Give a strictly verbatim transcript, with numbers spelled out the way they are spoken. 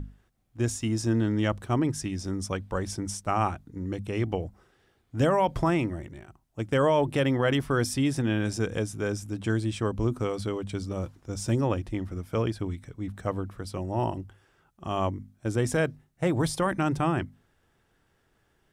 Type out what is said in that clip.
this season and the upcoming seasons, like Bryson Stott and Mick Abel, they're all playing right now. Like they're all getting ready for a season, and as as, as the Jersey Shore Bluecoats, which is the, the single A team for the Phillies, who we we've covered for so long, um, as they said, hey, we're starting on time.